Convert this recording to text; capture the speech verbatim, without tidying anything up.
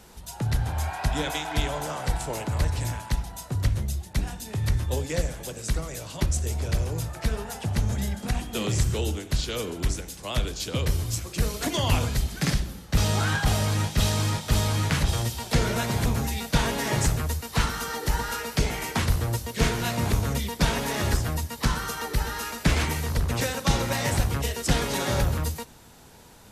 Yeah, meet me online for a nightcap. Oh yeah, when the sky are hot they go. Those golden shows and private shows. Come on!